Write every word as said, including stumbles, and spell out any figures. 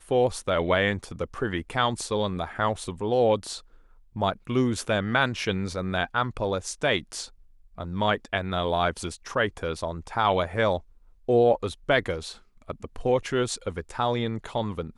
force their way into the Privy Council and the House of Lords, might lose their mansions and their ample estates, and might end their lives as traitors on Tower Hill, or as beggars at the porches of Italian convents.